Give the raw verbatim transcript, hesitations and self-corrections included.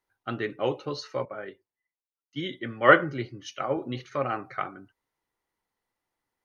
an den Autos vorbei, die im morgendlichen Stau nicht vorankamen.